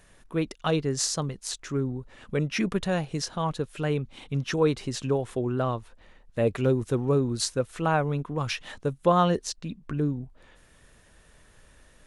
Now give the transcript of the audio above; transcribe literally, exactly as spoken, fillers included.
great Ida's summits drew, when Jupiter, his heart of flame, enjoyed his lawful love. There glow the rose, the flowering rush, the violet's deep blue.